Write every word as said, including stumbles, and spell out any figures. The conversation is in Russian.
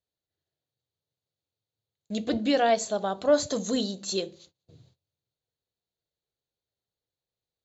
Не подбирай слова, просто выйти